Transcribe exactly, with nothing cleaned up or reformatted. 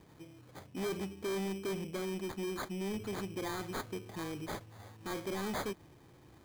e obtenho o perdão dos meus muitos e graves pecados. A graça